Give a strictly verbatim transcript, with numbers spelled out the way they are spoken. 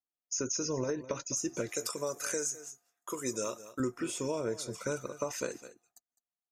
Cette saison-là, il participe à quatre-vingt-treize corridas, le plus souvent avec son frère Rafael.